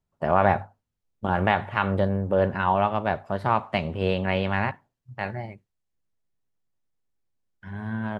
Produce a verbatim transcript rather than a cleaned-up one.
แต่ว่าแบบเหมือนแบบทำจนเบิร์นเอาท์แล้วก็แบบเขาชอบแต่งเพลงอะไรมาแล้วแต่แรกอ่า